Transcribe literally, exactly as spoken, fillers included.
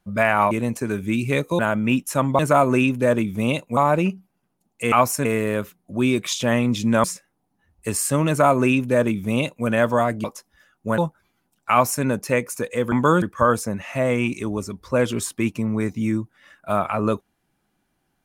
about get into the vehicle and I meet somebody as I leave that event with somebody, also if we exchange notes as soon as I leave that event, whenever I get when I'll send a text to every person, hey, it was a pleasure speaking with you. Uh, I look